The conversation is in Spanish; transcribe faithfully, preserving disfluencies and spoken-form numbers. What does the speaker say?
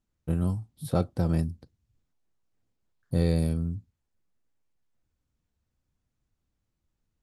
¿no? Exactamente. Eh,